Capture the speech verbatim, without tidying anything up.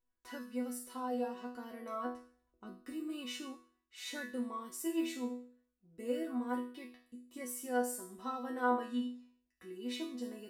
अर्थव्यवस्थायाः कारणात् अग्रिमेषु षड् मासेषु बेर् मार्केट् इत्यस्य सम्भावनामयी क्लेशं जनयति।